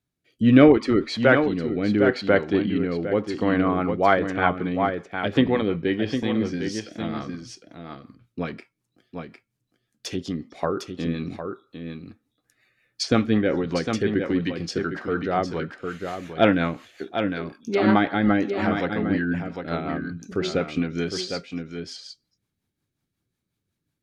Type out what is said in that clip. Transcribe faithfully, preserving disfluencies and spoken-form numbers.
You know what to expect, you know when to expect it, you know what's going on, why it's happening. I think one of the biggest things is um, like like taking part in part in something that would like typically be considered her job, like her job. I don't know, I don't know. I might I might have like a weird have like a weird perception of this perception of this.